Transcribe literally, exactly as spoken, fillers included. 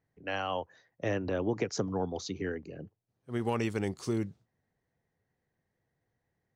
now, and uh, we'll get some normalcy here again. And we won't even include